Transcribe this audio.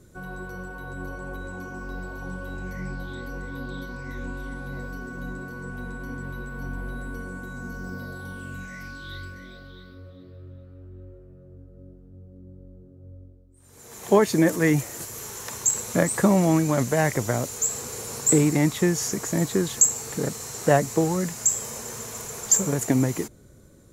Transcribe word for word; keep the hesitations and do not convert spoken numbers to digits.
Fortunately, that comb only went back about eight inches, six inches to that back board. So that's gonna make it